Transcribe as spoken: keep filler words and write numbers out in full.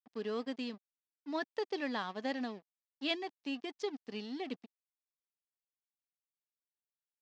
പുരോഗതിയും മൊത്തത്തിലുള്ള അവതരണവും എന്നെ തികച്ചും ത്രില്ലടിപ്പിച്ചു.